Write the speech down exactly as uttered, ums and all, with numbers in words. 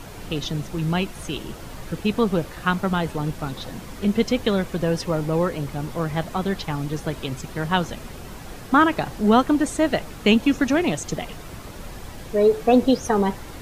patients we might see for people who have compromised lung function, in particular for those who are lower income or have other challenges like insecure housing. Monica, welcome to Civic. Thank you for joining us today. Great. Thank you so much